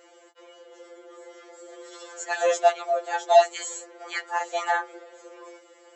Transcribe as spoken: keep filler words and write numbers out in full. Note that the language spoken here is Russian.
Скажи что-нибудь, а что здесь нет, Афина?